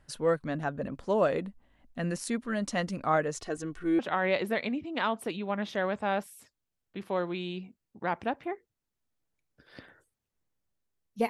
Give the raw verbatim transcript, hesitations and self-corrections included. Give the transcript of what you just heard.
workmen have been employed, and the superintending artist has improved. Aria, is there anything else that you want to share with us before we wrap it up here? Yeah,